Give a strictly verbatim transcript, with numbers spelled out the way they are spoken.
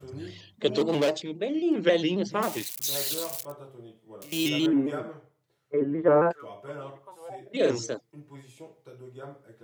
Que eu tô com um gatinho velhinho, velhinho, sabe? Nageur pentatonique, voilà. E... La même gamme, ele já... Je te rappelle, hein, c'est une position, t'as deux gammes avec